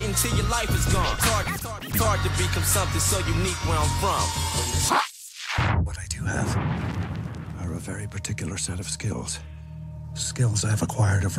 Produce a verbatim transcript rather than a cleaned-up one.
until your life is gone. It's hard, it's hard, it's hard to become something so unique where I'm from. What I do have are a very particular set of skills. Skills I've acquired over